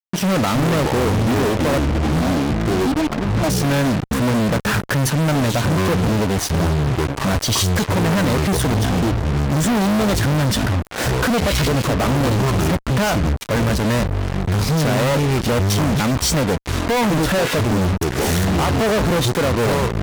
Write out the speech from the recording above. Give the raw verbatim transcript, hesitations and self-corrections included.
중에 막내고 위로 오빠가 있으면 부모님과 다 큰 삼남매가 함께 보내게 됐습니다. 마치 시트콤의 한 에피소드처럼 무슨 운명의 장난처럼 큰오빠 작은오빠 막내 다 얼마 전에 저의 여친 남친에게 뻥 차였거든요. 아빠가 그러시더라고요.